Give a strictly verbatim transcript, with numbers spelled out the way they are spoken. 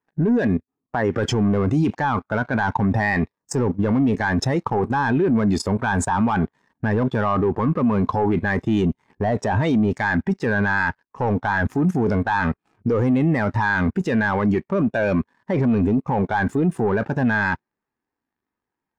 เลื่อนไปประชุมในวันที่ยี่สิบเก้ากรกฎาคมแทนสรุปยังไม่มีการใช้โควต้าเลื่อนวันหยุดสงกรานต์สามวันนายกจะรอดูผลประเมินโควิด สิบเก้า และจะให้มีการพิจารณาโครงการฟื้นฟูต่างๆโดยให้เน้นแนวทางพิจารณาวันหยุดเพิ่มเติมให้คำนึงถึงโครงการฟื้นฟูและพัฒนา